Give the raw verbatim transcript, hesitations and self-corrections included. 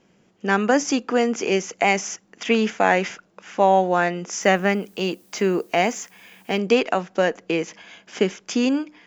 number sequence is S three five four one seven eight two S and date of birth is fifteen